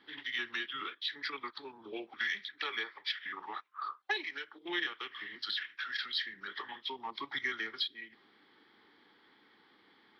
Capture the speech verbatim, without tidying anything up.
你也面对了清晨的中午，我就已经在脸上去流了。那里面不过也在陪自己推出去里面，怎么做嘛，都得给脸起。